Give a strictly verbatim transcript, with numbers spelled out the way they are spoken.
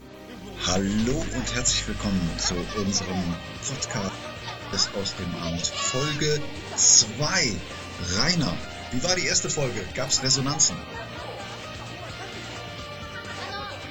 Hallo und herzlich willkommen zu unserem Podcast aus dem Amt. Folge zwei. Rainer, wie war die erste Folge? Gab es Resonanzen?